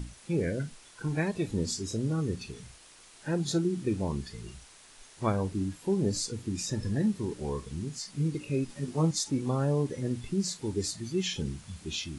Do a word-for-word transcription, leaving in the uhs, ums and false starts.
Here, combativeness is a nullity, absolutely wanting, while the fullness of the sentimental organs indicate at once the mild and peaceful disposition of the she.